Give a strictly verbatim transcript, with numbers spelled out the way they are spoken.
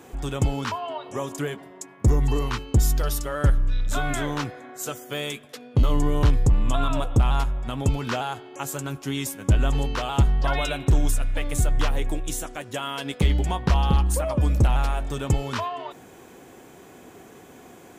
to the moon, road trip, vroom vroom, skr skr, zoom zoom, sa fake, no room. Mga mata, namumula, asa ng trees, nadala mo ba? Bawalan tus at peke sa biyahe, kung isa ka dyan, ikay bumaba. Sa kapunta to the moon,